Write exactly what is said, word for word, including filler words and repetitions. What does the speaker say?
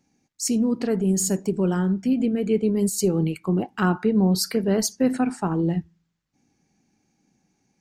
Si nutre di insetti volanti di medie dimensioni come api, mosche, vespe e farfalle.